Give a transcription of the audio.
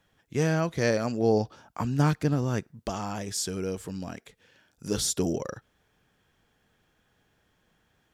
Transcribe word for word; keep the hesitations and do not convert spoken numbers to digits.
Yeah, okay. Um, well, I'm not gonna like buy soda from like the store.